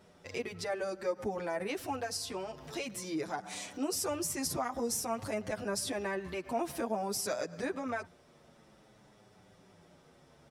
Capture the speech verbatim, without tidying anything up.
et le dialogue pour la refondation Prédire. Nous sommes ce soir au Centre international des conférences de Bamako.